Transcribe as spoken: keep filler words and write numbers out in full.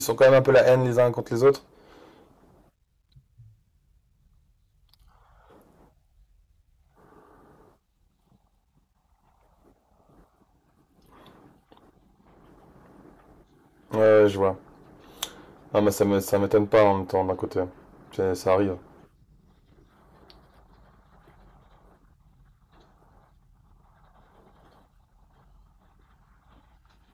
Ils sont quand même un peu la haine les uns contre les autres. Ouais, je vois. Non, mais ça me, ça m'étonne pas en même temps d'un côté. C'est- Ça arrive.